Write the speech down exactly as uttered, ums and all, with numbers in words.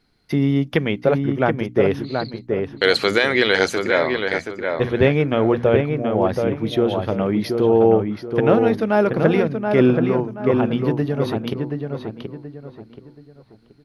Sí, que me vi todas las películas antes de eso. Pero después de Endgame lo dejaste tirado. Ok. Después de Endgame no he vuelto a ver como así juicioso, o sea, no he visto, o sea, no, no he visto nada de lo que salió, que el- lo- los anillos de yo no sé qué,